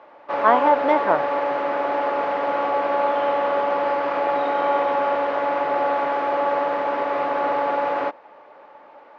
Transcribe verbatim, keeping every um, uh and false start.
I have met her.